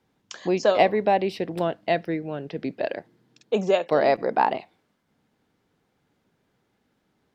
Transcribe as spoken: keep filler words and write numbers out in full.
We so, everybody should want everyone to be better. Exactly. For everybody.